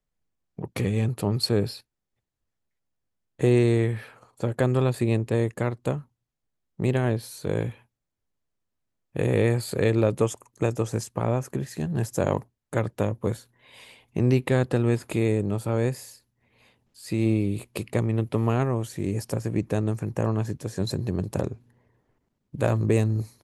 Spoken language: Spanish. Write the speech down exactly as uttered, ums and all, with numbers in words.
Ok, entonces, eh, sacando la siguiente carta, mira, es, eh, es eh, las dos, las dos espadas, Cristian. Esta carta, pues, indica tal vez que no sabes si qué camino tomar o si estás evitando enfrentar una situación sentimental. También